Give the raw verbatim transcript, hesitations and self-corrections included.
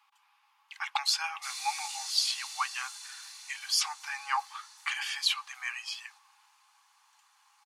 Elle conserve la Montmorency royale et le Saint-Aignan greffés sur des merisiers.